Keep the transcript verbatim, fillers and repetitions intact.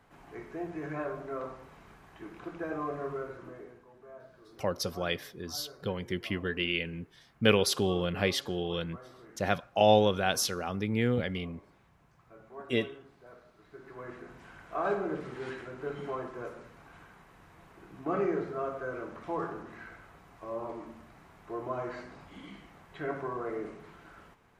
They think they have enough to put that on their resume and go back to parts of life is going through puberty and middle school and high school, and to have all of that surrounding you. I mean, it. That's the situation. I'm in a position at this point that money is not that important um, for my temporary